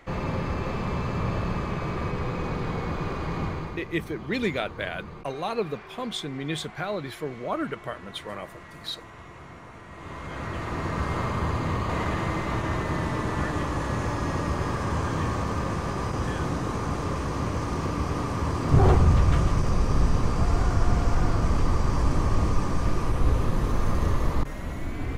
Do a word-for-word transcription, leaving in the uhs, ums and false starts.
If it really got bad, a lot of the pumps in municipalities for water departments run off of diesel.